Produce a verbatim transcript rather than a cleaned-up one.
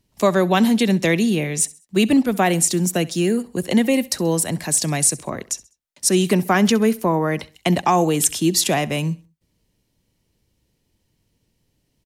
For over one hundred thirty years, we've been providing students like you with innovative tools and customized support, so you can find your way forward and always keep striving.